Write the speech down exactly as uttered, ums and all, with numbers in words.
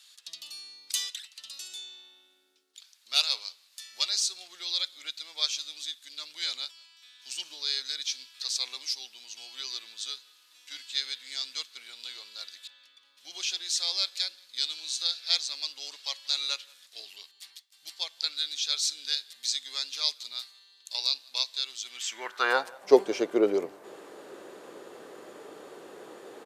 Merhaba. Vanessa Mobilya olarak üretime başladığımız ilk günden bu yana huzur dolu evler için tasarlamış olduğumuz mobilyalarımızı Türkiye ve dünyanın dört bir yanına gönderdik. Bu başarıyı sağlarken yanımızda her zaman doğru partnerler oldu. Bu partnerlerin içerisinde bizi güvence altına alan Bahtiyar Özdemir Sigorta'ya çok teşekkür ediyorum.